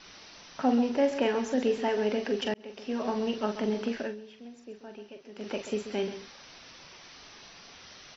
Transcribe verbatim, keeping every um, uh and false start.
Commuters can also decide whether to join the queue or make alternative arrangements before they get to the taxi stand.